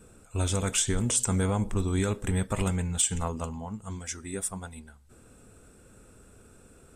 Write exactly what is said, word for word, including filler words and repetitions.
Les eleccions també van produir el primer Parlament Nacional del món amb majoria femenina.